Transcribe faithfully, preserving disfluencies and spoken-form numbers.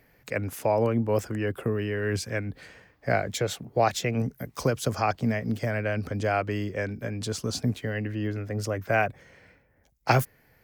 and following both of your careers and uh, just watching clips of Hockey Night in Canada and Punjabi and, and just listening to your interviews and things like that, I've